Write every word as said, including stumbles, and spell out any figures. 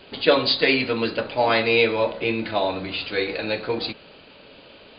John Stephen was the pioneer in Carnaby Street, and of course he